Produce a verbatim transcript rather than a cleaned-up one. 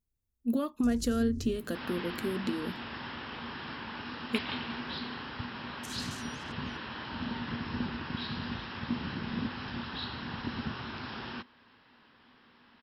Gwok macol tye ka tuko ki odilo.